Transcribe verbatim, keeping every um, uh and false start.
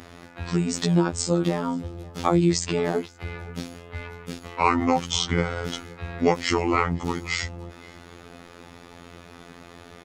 Please do not slow down. Are you scared? I'm not scared. Watch your language.